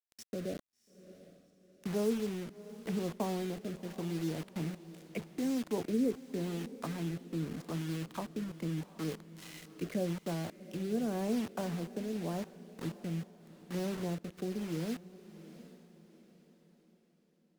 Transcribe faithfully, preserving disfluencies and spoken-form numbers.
so that those who are following us on social media can experience what we experience behind the scenes when we're talking things through. Because uh, you and I are husband and wife. We've been married now for forty years.